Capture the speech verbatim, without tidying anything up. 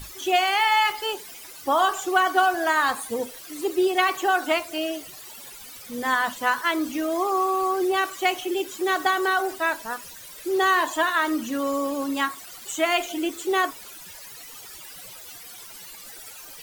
ciechy, poszła do lasu zbierać orzechy. Nasza Andziunia, prześliczna dama uchacha, nasza Andziunia, prześliczna